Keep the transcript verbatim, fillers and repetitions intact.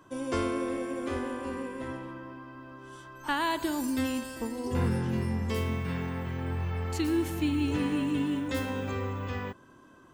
I don't need for you to feel